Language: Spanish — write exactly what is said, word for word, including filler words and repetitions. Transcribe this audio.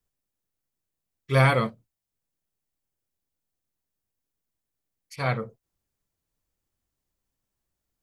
Claro, claro.